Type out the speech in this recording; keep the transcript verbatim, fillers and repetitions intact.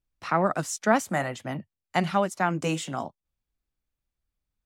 power of stress management, and how it's foundational.